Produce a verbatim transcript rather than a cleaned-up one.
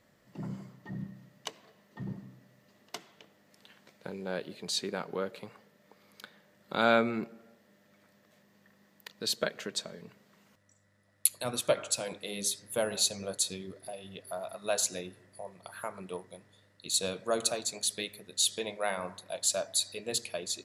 then uh, you can see that working. Um, the Spectratone. Now the Spectratone is very similar to a, uh, a Leslie on a Hammond organ. It's a rotating speaker that's spinning round, except in this case